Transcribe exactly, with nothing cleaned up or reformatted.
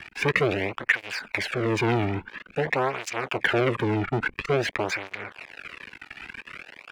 Secondly, because, as far as I know, that guy is like a carved in, please pass over.